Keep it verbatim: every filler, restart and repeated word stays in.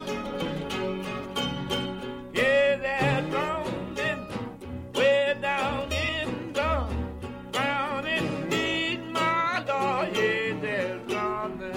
Yeah, they're drowning way down in the drowning need, my Lord. Yeah, they're drowning.